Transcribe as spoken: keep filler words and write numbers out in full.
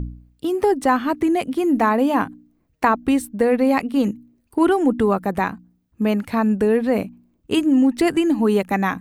ᱤᱧ ᱫᱚ ᱡᱟᱦᱟᱸ ᱛᱤᱱᱟᱹᱜ ᱜᱤᱧ ᱫᱟᱲᱮᱭᱟᱜ ᱛᱟᱹᱯᱤᱥ ᱫᱟᱹᱲ ᱨᱮᱭᱟᱜ ᱜᱤᱧ ᱠᱩᱨᱩᱢᱩᱴᱩ ᱟᱠᱟᱫᱟ, ᱢᱮᱱᱠᱷᱟᱱ ᱫᱟᱹᱲ ᱨᱮ ᱤᱧ ᱢᱩᱪᱟᱹᱫ ᱤᱧ ᱦᱩᱭ ᱟᱠᱟᱱᱟ ᱾